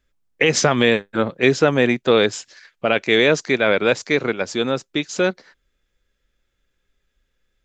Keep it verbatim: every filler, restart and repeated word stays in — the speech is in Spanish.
Esa mero, esa merito es. Para que veas que la verdad es que relacionas Pixar